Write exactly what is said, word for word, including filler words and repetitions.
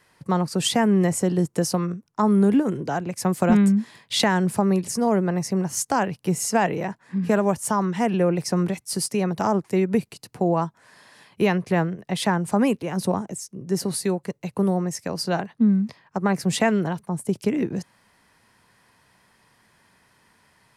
Man också känner sig lite som annorlunda. Liksom för mm. att kärnfamiljsnormen är så himla stark i Sverige. Mm. Hela vårt samhälle och liksom rättssystemet och allt är ju byggt på egentligen kärnfamiljen. Så, det socioekonomiska och sådär. Mm. Att man liksom känner att man sticker ut.